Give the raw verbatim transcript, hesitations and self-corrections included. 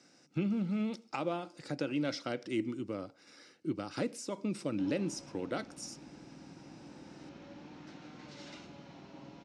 Aber Katharina schreibt eben über, über Heizsocken von Lens Products.